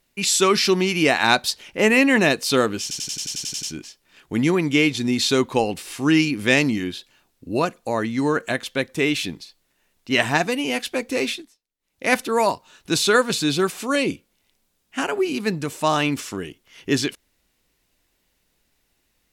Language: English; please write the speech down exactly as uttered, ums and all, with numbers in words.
social media apps and internet services. When you engage in these so-called free venues, what are your expectations? Do you have any expectations? After all, the services are free. How do we even define free? Is it